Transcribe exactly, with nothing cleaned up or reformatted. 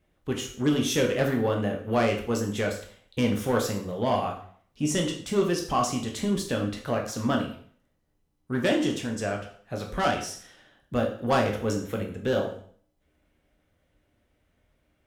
which really showed everyone that Wyeth wasn't just enforcing the law. He sent two of his posse to Tombstone to collect some money. Revenge, it turns out, has a price, but Wyeth wasn't footing the bill.